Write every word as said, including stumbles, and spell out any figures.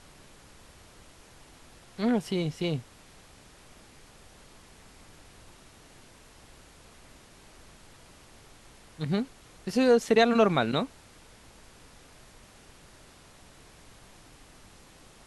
Ah, sí, sí. Ujú. Eso sería lo normal, ¿no?